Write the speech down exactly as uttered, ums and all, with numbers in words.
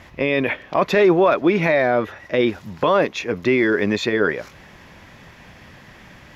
And I'll tell you what, we have a bunch of deer in this area.